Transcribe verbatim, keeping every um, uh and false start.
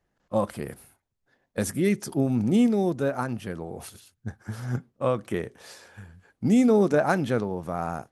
Okay. Es geht um Nino De Angelo. Okay. Nino De Angelo war